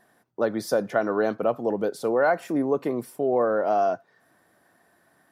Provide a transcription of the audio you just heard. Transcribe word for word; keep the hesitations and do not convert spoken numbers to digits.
like we said, trying to ramp it up a little bit. So we're actually looking for uh,